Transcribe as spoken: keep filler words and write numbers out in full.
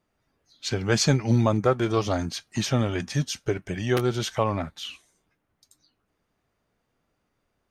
Serveixen un mandat de dos anys i són elegits per períodes escalonats.